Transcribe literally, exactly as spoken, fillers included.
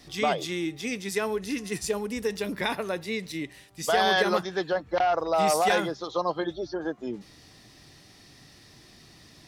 Gigi, Gigi, siamo Gigi, siamo Dita e Giancarla, Gigi, ti stiamo Bello, chiamando Dita e Giancarla, ti stiamo... vai che sono felicissimo di sentirti.